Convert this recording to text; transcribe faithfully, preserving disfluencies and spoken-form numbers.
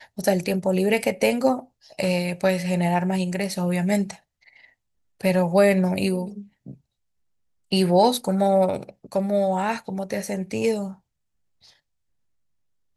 O sea, el tiempo libre que tengo, eh, pues generar más ingresos, obviamente. Pero bueno, ¿y, y vos cómo, cómo has, cómo te has sentido?